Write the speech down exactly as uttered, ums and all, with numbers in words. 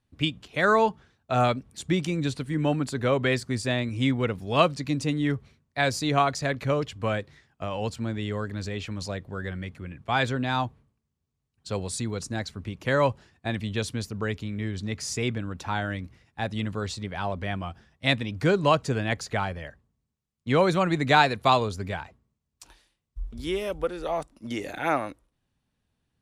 Pete Carroll uh, speaking just a few moments ago, basically saying he would have loved to continue as Seahawks head coach, but uh, ultimately the organization was like, we're going to make you an advisor now. So we'll see what's next for Pete Carroll. And if you just missed the breaking news, Nick Saban retiring at the University of Alabama. Anthony, good luck to the next guy there. You always want to be the guy that follows the guy. Yeah, but it's all yeah. I don't.